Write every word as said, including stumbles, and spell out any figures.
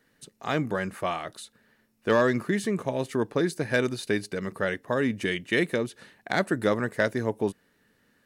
I'm Brent Fox. There are increasing calls to replace the head of the state's Democratic Party, Jay Jacobs, after Governor Kathy Hochul's